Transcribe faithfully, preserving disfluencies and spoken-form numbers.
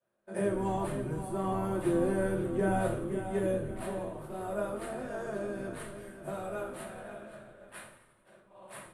امام رضا دلگرمی خرمه